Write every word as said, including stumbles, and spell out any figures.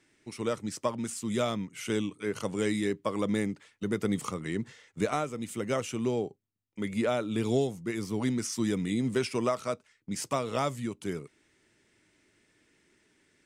הוא שולח מספר מסוים של חברי פרלמנט לבית הנבחרים, ואז המפלגה שלו מגיעה לרוב באזורים מסוימים, ושולחת מספר רב יותר